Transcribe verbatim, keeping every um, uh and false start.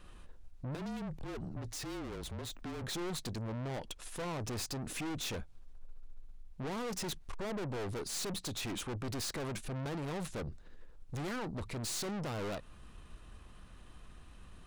Many important materials must be exhausted in the not far distant future. While it is probable that substitutes will be discovered for many of them, the outlook in some direct